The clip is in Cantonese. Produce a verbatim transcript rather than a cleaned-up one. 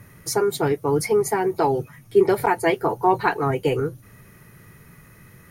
深水埗青山道見到發仔哥哥拍外景